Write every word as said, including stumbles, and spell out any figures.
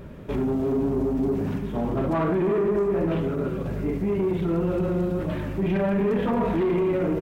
Sans avoir vu la note, et puis je vais s'enfuir.